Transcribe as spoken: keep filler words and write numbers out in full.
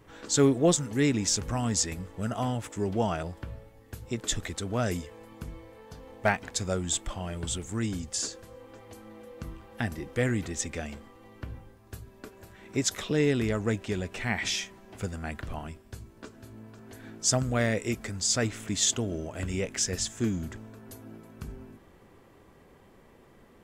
so it wasn't really surprising when after a while it took it away, back to those piles of reeds, and it buried it again. It's clearly a regular cache for the magpie, somewhere it can safely store any excess food.